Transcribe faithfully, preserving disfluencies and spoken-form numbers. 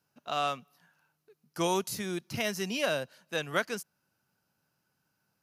um, go to Tanzania, then reconcile